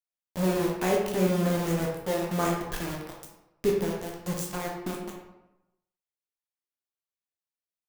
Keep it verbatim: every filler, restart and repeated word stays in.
when I came in for my people that inside me.